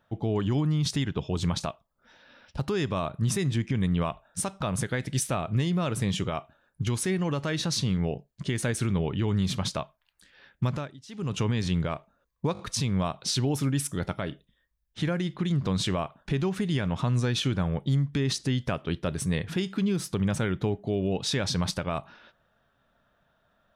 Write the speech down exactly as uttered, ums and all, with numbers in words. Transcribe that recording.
を容認していると報じました。例えばにせんじゅうきゅうねんにはサッカーの世界的スターネイマール選手が女性の裸体写真を掲載するのを容認しました。また一部の著名人がワクチンは死亡するリスクが高い、ヒラリー・クリントン氏はペドフィリアの犯罪集団を隠蔽していたといったですね、フェイクニュースとみなされる投稿をシェアしましたが、